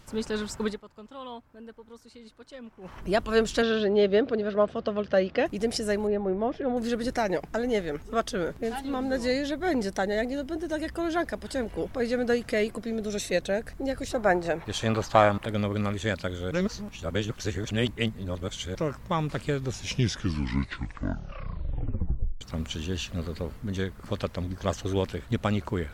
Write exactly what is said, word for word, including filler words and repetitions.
Myślę, że wszystko będzie pod kontrolą, będę po prostu siedzieć po ciemku. Ja powiem szczerze, że nie wiem, ponieważ mam fotowoltaikę i tym się zajmuje mój mąż i on mówi, że będzie tanio, ale nie wiem, zobaczymy. Więc tanio mam nadzieję, że będzie tanio, jak nie to będę tak jak koleżanka po ciemku. Pojedziemy do Ikei, kupimy dużo świeczek i jakoś to będzie. Jeszcze nie dostałem tego nowego naliczenia, także trzeba będzie tak, mam takie dosyć niskie zużycie. Tam trzydzieści, no to to będzie kwota tam kilkunastu złotych, nie panikuję.